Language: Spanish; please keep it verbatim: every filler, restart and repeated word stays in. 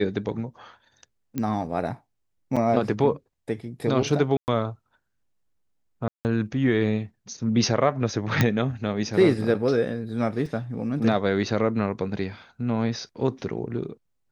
Yo te pongo. No, para. Bueno, a ver, No, te puedo. ¿te, te No, yo te gusta? pongo a- al pibe. Bizarrap no se puede, ¿no? No, Sí, Bizarrap sí se no. puede, es un artista, igualmente. No, pero Bizarrap no lo pondría. No, es otro, boludo.